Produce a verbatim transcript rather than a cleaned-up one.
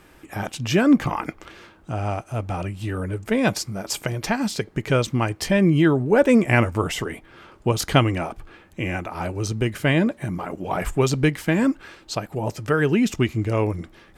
at Gen Con uh, about a year in advance. And that's fantastic because my ten-year wedding anniversary was coming up. And I was a big fan, and my wife was a big fan. It's like, well, at the very least, we can go and